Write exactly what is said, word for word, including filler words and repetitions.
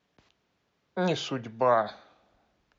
не судьба